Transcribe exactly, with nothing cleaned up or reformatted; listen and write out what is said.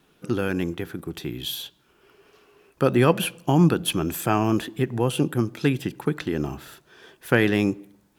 learning difficulties. But the Ombudsman found it wasn't completed quickly enough, failing